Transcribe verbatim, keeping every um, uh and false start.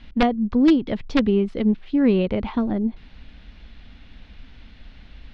That bleat of Tibby's infuriated Helen.